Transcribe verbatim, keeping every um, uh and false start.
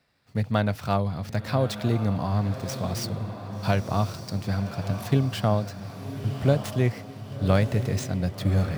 mit meiner Frau auf der Couch gelegen am Abend. Es war so halb acht und wir haben gerade einen Film geschaut und plötzlich läutet es an der Türe.